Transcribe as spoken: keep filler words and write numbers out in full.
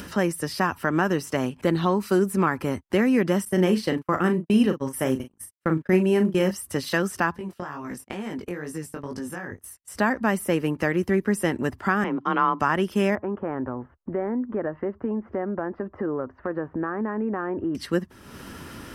place to shop for Mother's Day than Whole Foods Market. They're your destination for unbeatable savings. From premium gifts to show-stopping flowers and irresistible desserts. Start by saving thirty-three percent with Prime on all body care and candles. Then get a fifteen-stem bunch of tulips for just nine ninety-nine each with